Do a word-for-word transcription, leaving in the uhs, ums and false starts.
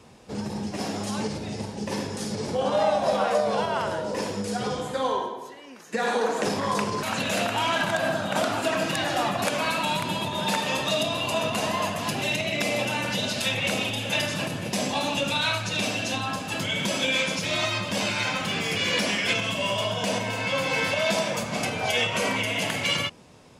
Oh my God! That was dope. Jesus. That was dope.